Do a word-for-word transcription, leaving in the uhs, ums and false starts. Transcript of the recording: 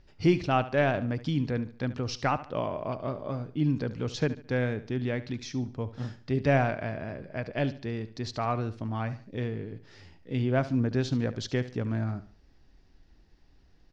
helt klart der, at magien den, den blev skabt, og, og, og, og ilden den blev tændt, der, det vil jeg ikke lægge skjul på. Mm. Det er der, at, at alt det, det startede for mig. Øh, I hvert fald med det, som jeg beskæftiger med